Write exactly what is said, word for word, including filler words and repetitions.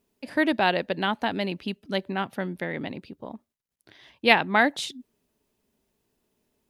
I heard about it, but not that many people, like not from very many people. Yeah, March.